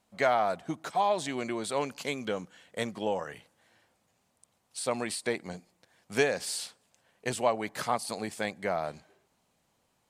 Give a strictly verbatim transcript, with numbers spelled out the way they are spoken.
God who calls you into his own kingdom and glory. Summary statement. This is why we constantly thank God.